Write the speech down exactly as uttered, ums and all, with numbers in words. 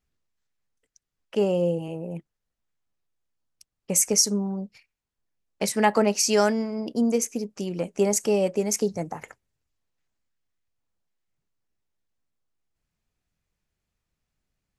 que, que es que es un- es una conexión indescriptible. Tienes que, tienes que intentarlo.